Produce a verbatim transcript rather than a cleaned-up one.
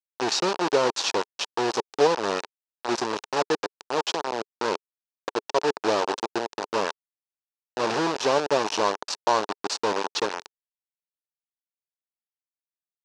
In Saint Medard's Church, there is a floor lamp using the tablet of calcium plate at the public well which has been condemned, on whom Jean Valjean was fond of bestowing charity.